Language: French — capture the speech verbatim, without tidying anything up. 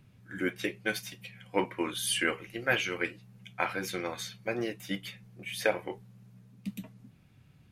Le diagnostic repose sur l'imagerie à résonance magnétique du cerveau.